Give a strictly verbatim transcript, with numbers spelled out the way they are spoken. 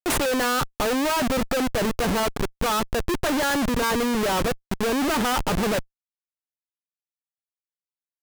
सेना औवादुर्गं परितः कृत्वा कतिपयान् दिनानि यावत् द्वन्द्वः अभवत्।